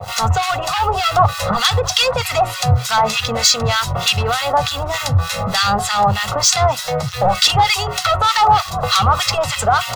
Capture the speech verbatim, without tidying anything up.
塗装リフォーム用の浜口建設です。外壁のシミやひび割れが気になる、段差をなくしたい、お気軽にご相談を。浜口建設が